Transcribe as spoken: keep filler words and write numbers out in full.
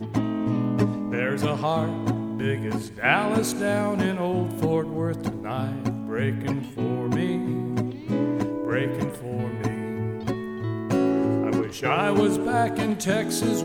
There's a heart big as Dallas down in old Fort Worth tonight, breaking for me, breaking for me. I wish I was back in Texas